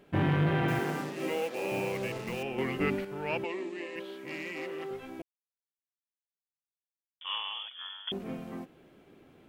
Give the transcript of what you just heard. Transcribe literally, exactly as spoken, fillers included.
Nobody knows the trouble we see.